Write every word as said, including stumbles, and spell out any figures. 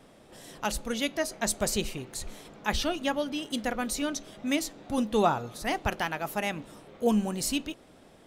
Els projectes específics. Això ja vol dir intervencions més puntuals. Eh? Per tant, agafarem un municipi